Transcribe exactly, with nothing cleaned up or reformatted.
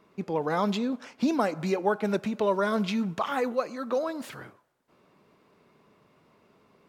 people around you. He might be at work in the people around you by what you're going through.